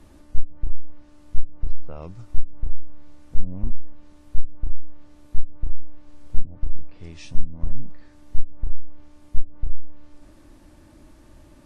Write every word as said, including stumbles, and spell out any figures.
sub link multiplication link